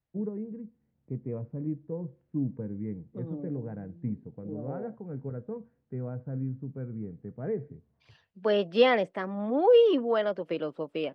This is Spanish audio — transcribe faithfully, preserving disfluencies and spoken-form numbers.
Puro Ingrid, que te va a salir todo súper bien. Eso te lo garantizo. Cuando lo hagas con el corazón, te va a salir súper bien. ¿Te parece? Pues, Jan, está muy buena tu filosofía.